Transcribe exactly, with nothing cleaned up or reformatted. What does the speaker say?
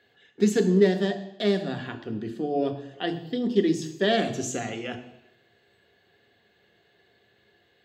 This had never ever happened before. I think it is fair to say